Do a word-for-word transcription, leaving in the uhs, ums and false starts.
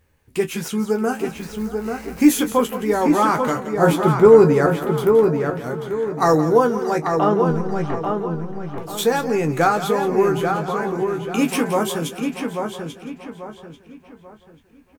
Get you through the night. Get you through the night. He's supposed to be our rock, our, our stability, our stability, our, our, our one like our one like our. Sadly, in God's own words, God's own words, each of us has each of us has each of us has each of us has.